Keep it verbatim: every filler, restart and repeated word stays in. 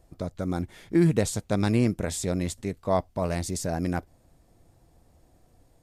tämän yhdessä tämän impressionistikappaleen sisään. Minä